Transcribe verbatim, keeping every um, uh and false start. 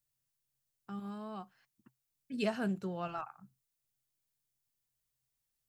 哦，也很多了。